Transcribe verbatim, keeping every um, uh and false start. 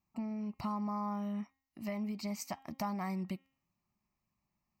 ein paar Mal, wenn wir das dann einen Be-